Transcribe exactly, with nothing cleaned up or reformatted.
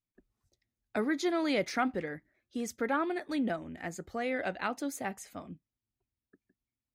Originally a trumpeter, he is predominantly known as a player of alto saxophone.